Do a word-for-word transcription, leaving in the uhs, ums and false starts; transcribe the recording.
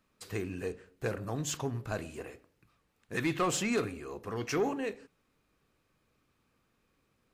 stelle per non scomparire. Evitò Sirio, Procione